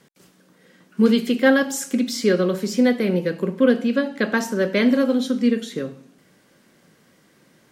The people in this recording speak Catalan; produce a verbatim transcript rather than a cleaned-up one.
Modificar l'adscripció de l'Oficina Tècnica Corporativa que passa a dependre de la Subdirecció.